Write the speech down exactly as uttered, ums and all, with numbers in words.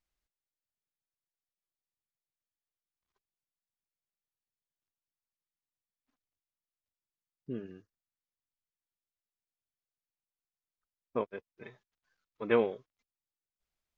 うん。そうですね。まあでも、